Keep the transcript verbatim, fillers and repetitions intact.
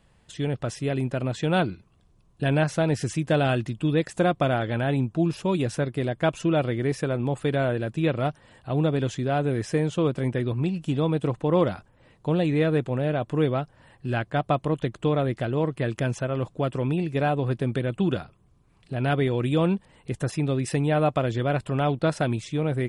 Estación Espacial Internacional. La NASA necesita la altitud extra para ganar impulso y hacer que la cápsula regrese a la atmósfera de la Tierra a una velocidad de descenso de treinta y dos mil kilómetros por hora, con la idea de poner a prueba la capa protectora de calor que alcanzará los cuatro mil grados de temperatura. La nave Orión está siendo diseñada para llevar astronautas a misiones de